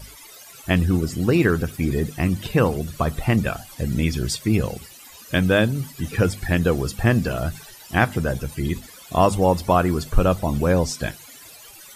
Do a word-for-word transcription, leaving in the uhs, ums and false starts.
and who was later defeated and killed by Penda at Mazer's Field. And then, because Penda was Penda, after that defeat, Oswald's body was put up on Whalestone.